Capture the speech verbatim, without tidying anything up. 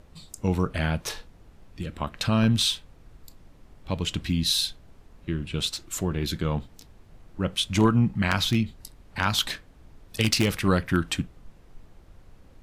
over at the Epoch Times, published a piece here just four days ago. Reps Jordan Massey ask A T F director to